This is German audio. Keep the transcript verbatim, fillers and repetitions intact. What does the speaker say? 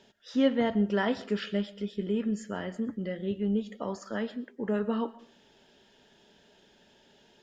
Hier werden gleichgeschlechtliche Lebensweisen in der Regel nicht ausreichend oder überhaupt